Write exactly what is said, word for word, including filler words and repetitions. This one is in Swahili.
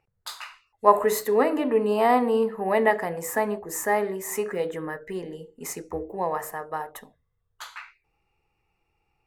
Wakristo wengi duniani huenda kanisani kusali siku ya Jumapili isipokuwa wa Sabato.